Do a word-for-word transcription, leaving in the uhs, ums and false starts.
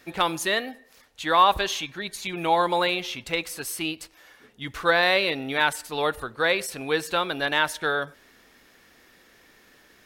comes in to your office. She greets you normally. She takes a seat. You pray and you ask the Lord for grace and wisdom, and then ask her,